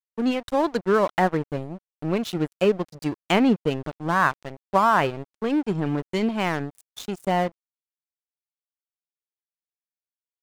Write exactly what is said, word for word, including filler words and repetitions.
When he had told the girl everything, and when she was able to do anything but laugh and cry and cling to him with thin hands, she said,